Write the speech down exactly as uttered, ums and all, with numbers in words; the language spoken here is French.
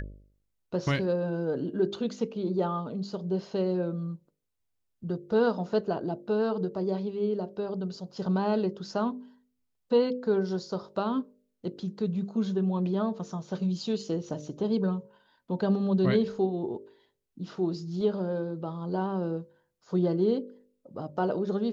Parce Ouais. que le truc, c'est qu'il y a un- une sorte d'effet euh, de peur. En fait, la, la peur de pas y arriver, la peur de me sentir mal et tout ça fait que je sors pas et puis que du coup, je vais moins bien. Enfin, c'est un cercle vicieux, c'est ça, c'est terrible, hein. Donc, à un moment donné, Ouais. il faut, il faut se dire, euh, ben là, euh, faut y aller. Bah, pas là- aujourd'hui,